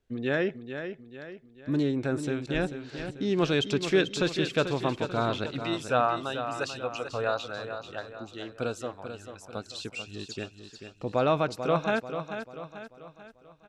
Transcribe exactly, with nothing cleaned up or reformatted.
Mniej, mniej, mniej, mniej intensywnie i może jeszcze trzecie światło wam pokażę. Ibiza, na Ibiza się dobrze kojarzę, jak głównie imprezowo, nie? Patrzcie, przyjedziecie pobalować trochę.